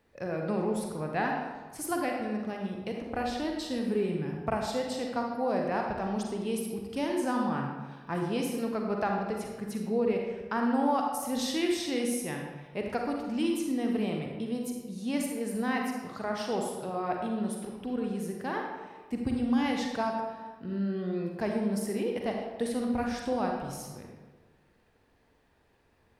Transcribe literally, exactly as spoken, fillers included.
э, ну, русского, да, сослагательное наклонение. Это прошедшее время, прошедшее какое, да, потому что есть уткен заман, а есть, ну, как бы там вот эти категории, оно свершившееся, это какое-то длительное время. И ведь если знать хорошо э, именно структуры языка, ты понимаешь, как м- Каюм Насыри, это, то есть он про что описывает?